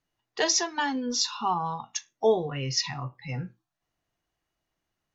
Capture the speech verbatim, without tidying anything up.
Does a man's heart always help him?